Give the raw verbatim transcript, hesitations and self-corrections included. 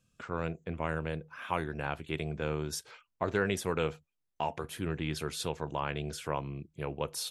current environment, how you're navigating those. Are there any sort of opportunities or silver linings from, you know, what's